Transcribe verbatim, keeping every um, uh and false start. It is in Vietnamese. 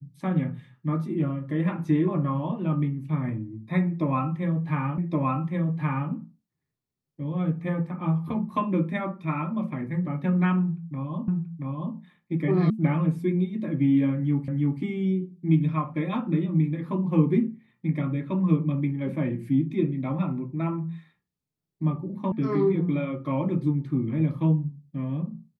sao nhỉ? Nó chỉ, ờ cái hạn chế của nó là mình phải thanh toán theo tháng thanh toán theo tháng. Đúng rồi, theo th à, không không được theo tháng mà phải thanh toán theo năm. Đó, đó, thì cái này Ừm. đáng là suy nghĩ tại vì, ờ, nhiều nhiều khi mình học cái app đấy mà mình lại không hợp ấy, mình cảm thấy không hợp mà mình lại phải phí tiền mình đóng hẳn một năm, mà cũng không từ cái việc Ừm. là có được dùng thử hay là không. Đó.